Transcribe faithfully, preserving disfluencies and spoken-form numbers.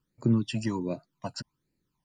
大学の授業はまつまつ。